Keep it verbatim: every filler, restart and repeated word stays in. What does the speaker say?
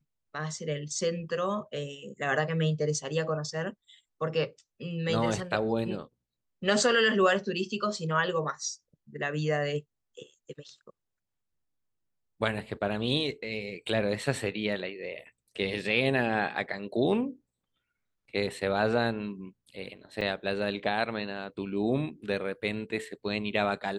va a ser el centro, eh, la verdad que me interesaría conocer, porque mm, me No, interesan está mm, bueno. no solo los lugares turísticos, sino algo más de la vida de, de- de México. Bueno, es que para mí, eh, claro, esa sería la idea. Que lleguen a, a Cancún, que se vayan, eh, no sé, a Playa del Carmen, a Tulum, de repente se pueden ir a Bacal